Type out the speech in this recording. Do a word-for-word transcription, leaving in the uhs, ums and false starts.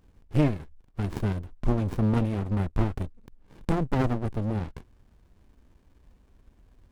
Here, I said, pulling some money out of my pocket. Don't bother with the lock.